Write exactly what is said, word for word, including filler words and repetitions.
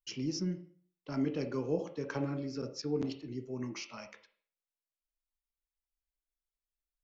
schließen, damit der Geruch der Kanalisation nicht in die Wohnung steigt.